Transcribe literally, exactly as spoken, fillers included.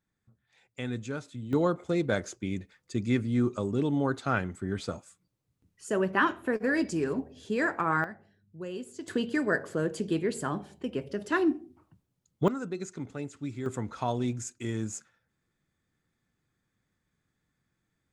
and adjust your playback speed to give you a little more time for yourself. So without further ado, here are ways to tweak your workflow to give yourself the gift of time. One of the biggest complaints we hear from colleagues is